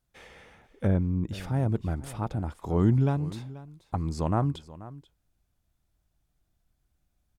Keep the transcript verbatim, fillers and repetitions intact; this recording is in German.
Ähm, ich fahre ja mit meinem Vater nach Grönland am Sonnabend.